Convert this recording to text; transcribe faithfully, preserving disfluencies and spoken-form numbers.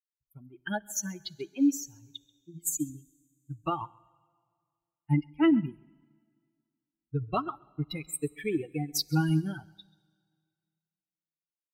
From the outside to the inside, we see the bark and candy. The bark protects the tree against drying out.